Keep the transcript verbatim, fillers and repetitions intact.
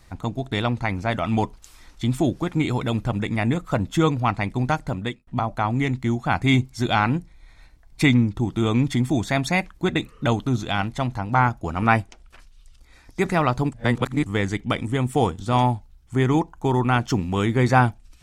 Hàng không quốc tế Long Thành giai đoạn một. Chính phủ quyết nghị Hội đồng thẩm định nhà nước khẩn trương hoàn thành công tác thẩm định báo cáo nghiên cứu khả thi dự án, trình Thủ tướng Chính phủ xem xét quyết định đầu tư dự án trong tháng ba của năm nay. Tiếp theo là thông tin về dịch bệnh viêm phổi do virus corona chủng mới gây ra.